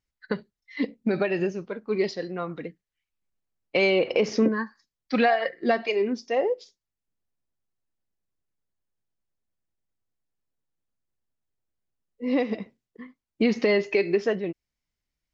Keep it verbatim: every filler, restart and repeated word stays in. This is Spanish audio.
Me parece súper curioso el nombre. Eh, es una, ¿tú la, la tienen ustedes? ¿Y ustedes qué desayunan?